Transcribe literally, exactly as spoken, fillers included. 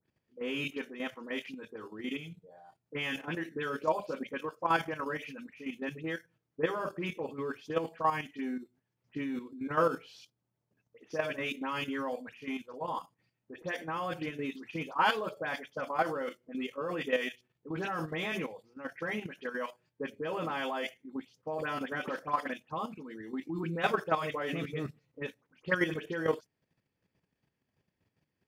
age of the information that they're reading. Yeah. And under, there's also, because we're five generations of machines into here, there are people who are still trying to to nurse seven, eight, nine-year-old machines along. The technology in these machines, I look back at stuff I wrote in the early days. It was in our manuals, in our training material, that Bill and I, like, we fall down on the ground and start talking in tongues when we read. We, we would never tell anybody to even carry the materials